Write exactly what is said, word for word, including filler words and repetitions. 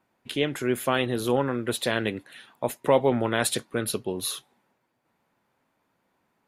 He came to refine his own understanding of proper monastic principles.